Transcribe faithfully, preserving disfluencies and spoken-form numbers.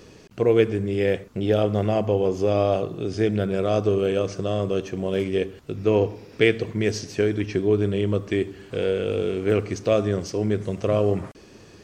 Proveden je javna nabava za zemljane radove. Ja se nadam da ćemo negdje do petog mjeseca iduće godine imati e, veliki stadion sa umjetnom travom.